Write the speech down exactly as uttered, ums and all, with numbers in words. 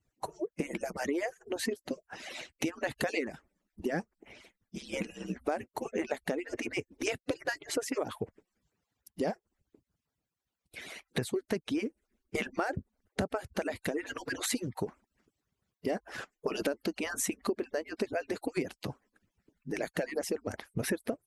como eh, la marea, ¿no es cierto?, tiene una escalera, ¿ya? Y el barco en la escalera tiene diez peldaños hacia abajo, ¿ya? Resulta que el mar tapa hasta la escalera número cinco, ¿ya? Por lo tanto quedan cinco peldaños de, al descubierto de la escalera hacia el mar, ¿no es cierto?